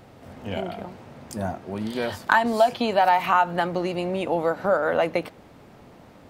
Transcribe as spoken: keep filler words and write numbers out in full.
Yeah. Thank you. Yeah, well, you guys... I'm lucky that I have them believing me over her. Like, they